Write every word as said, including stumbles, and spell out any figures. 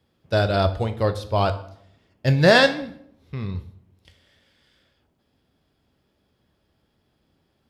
that uh, point guard spot. And then, hmm.